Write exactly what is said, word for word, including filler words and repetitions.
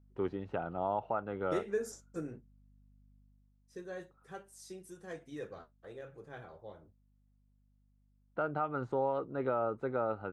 独行侠，然后换那个。Vincent 现在他薪资太低了吧，应该不太好换。但他们说那个这个很